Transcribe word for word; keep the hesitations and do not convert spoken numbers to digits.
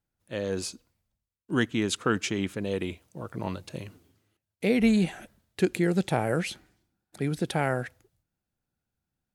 as Ricky as crew chief and Eddie working on the team? Eddie took care of the tires. He was the tire